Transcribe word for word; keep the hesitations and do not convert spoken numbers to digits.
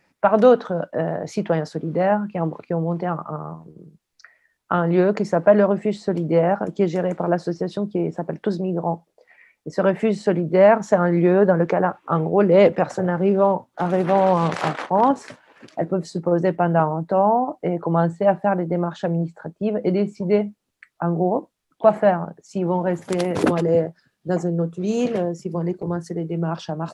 par d'autres euh, citoyens solidaires qui ont, qui ont monté un, un, un lieu qui s'appelle le Refuge Solidaire, qui est géré par l'association qui s'appelle Tous Migrants. Et ce Refuge Solidaire, c'est un lieu dans lequel, en gros, les personnes arrivant, arrivant en, en France, elles peuvent se poser pendant un temps et commencer à faire les démarches administratives et décider, en gros, quoi faire, s'ils vont rester, vont aller dans une autre ville, s'ils vont aller commencer les démarches à Marseille,